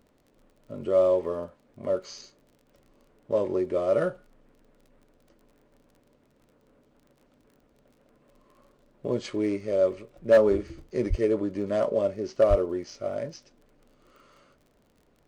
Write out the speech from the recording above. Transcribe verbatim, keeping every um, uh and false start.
and draw over Mark's lovely daughter, which we have, now we've indicated we do not want his daughter resized.